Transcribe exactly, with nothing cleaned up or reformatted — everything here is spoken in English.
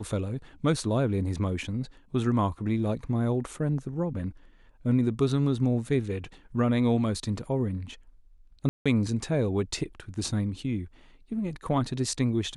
fellow, most lively in his motions, was remarkably like my old friend the robin, only the bosom was more vivid, running almost into orange, and the wings and tail were tipped with the same hue, giving it quite a distinguished